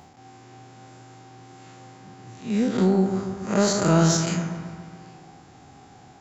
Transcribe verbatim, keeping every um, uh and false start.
ютуб рассказки